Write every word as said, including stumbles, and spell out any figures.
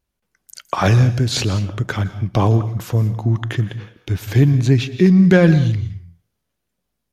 Alle bislang bekannten Bauten von Gutkind befinden sich in Berlin.